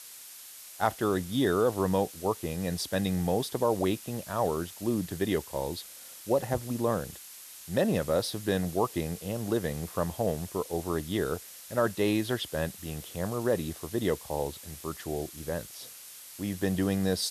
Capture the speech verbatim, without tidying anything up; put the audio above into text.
After a year of remote working and spending most of our waking hours glued to video calls, what have we learned? Many of us have been working and living from home for over a year, and our days are spent being camera ready for video calls and virtual events. We've been doing this